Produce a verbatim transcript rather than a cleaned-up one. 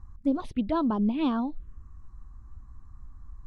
They must be done by now.